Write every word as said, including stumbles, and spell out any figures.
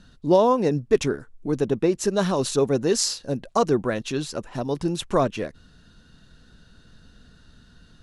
Long and bitter were the debates in the House over this and other branches of Hamilton's project.